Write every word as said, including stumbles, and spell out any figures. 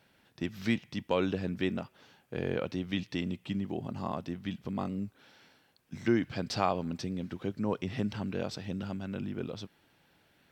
Det er vildt de bolde, han vinder, øh, og det er vildt det energiniveau, han har, og det er vildt, hvor mange løb han tager, hvor man tænker, jamen, du kan ikke nå at hente ham der, og så henter ham han alligevel, og så